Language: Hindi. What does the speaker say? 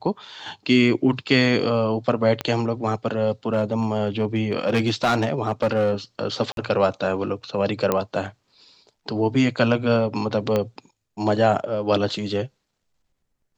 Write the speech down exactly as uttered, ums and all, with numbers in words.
को कि ऊँट के अ, ऊपर बैठ के हम लोग वहाँ पर पूरा एकदम जो भी रेगिस्तान है वहाँ पर अ, सफ़र करवाता है वो लोग, सवारी करवाता है। तो वो भी एक अलग मतलब मज़ा अ, वाला चीज़ है।